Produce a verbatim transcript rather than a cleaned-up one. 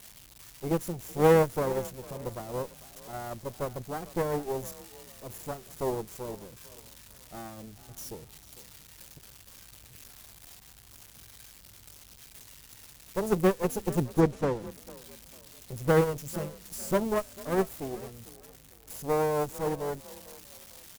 We get some slower players when we come to battle, uh, but the, the Blackberry is a front-forward flavor. Um, let's see. That is a good, it's, a, it's a good thing. It's very interesting, somewhat earthy and floral flavored.